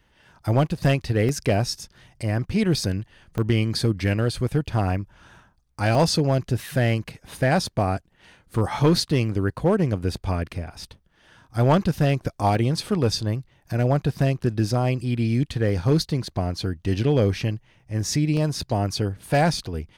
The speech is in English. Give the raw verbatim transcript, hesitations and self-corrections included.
I want to thank today's guest, Ann Peterson, for being so generous with her time. I also want to thank Fastbot for hosting the recording of this podcast. I want to thank the audience for listening, and I want to thank the Design E D U Today hosting sponsor, DigitalOcean, and C D N sponsor, Fastly,